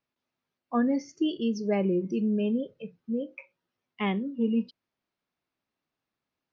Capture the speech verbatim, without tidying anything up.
Honesty is valued in many ethnic and religious